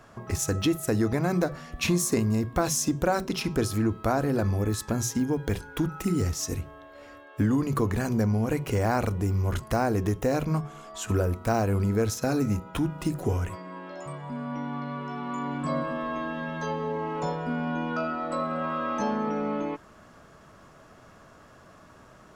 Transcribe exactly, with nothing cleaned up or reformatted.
e saggezza, Yogananda ci insegna i passi pratici per sviluppare l'amore espansivo per tutti gli esseri. L'unico grande amore che arde immortale ed eterno sull'altare universale di tutti i cuori.